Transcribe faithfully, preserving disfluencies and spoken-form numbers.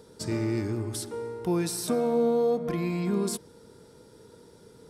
seus, pois sobre os